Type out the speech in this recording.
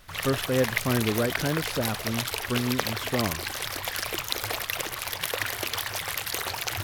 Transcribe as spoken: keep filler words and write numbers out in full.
First they had to find the right kind of sapling, springy and strong.